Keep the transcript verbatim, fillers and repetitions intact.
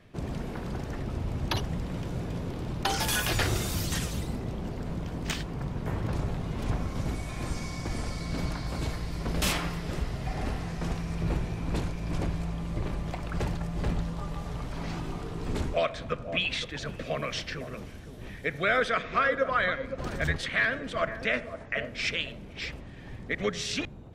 What? The beast is upon us, children. It wears a hide of iron, and its hands are death and change. It would see